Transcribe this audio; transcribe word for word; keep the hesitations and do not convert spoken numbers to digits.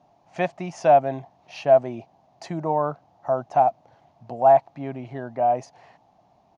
fifty-seven Chevy two-door hardtop black beauty here, guys.